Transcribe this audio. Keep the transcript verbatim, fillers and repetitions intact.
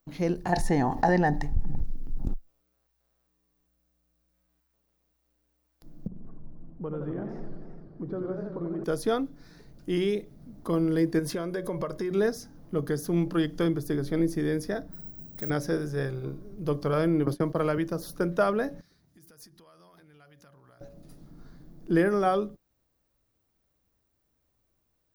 Ángel Arceo. Adelante. Buenos días. Muchas gracias por la invitación y con la intención de compartirles lo que es un proyecto de investigación e incidencia que nace desde el doctorado en innovación para el hábitat sustentable y está situado en el hábitat rural. Learn Loud